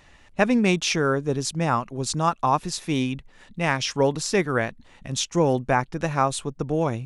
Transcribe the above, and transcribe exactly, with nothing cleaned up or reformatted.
Having made sure that his mount was not off his feed, Nash rolled a cigarette and strolled back to the house with the boy.